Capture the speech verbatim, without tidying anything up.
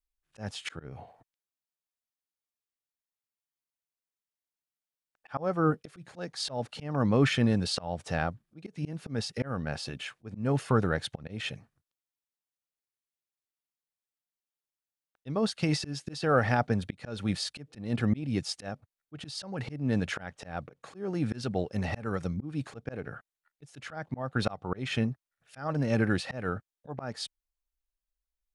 That's true. However, if we click Solve Camera Motion in the Solve tab, we get the infamous error message with no further explanation. In most cases, this error happens because we've skipped an intermediate step, which is somewhat hidden in the Track tab but clearly visible in the header of the Movie Clip Editor. It's the track markers operation found in the editor's header or by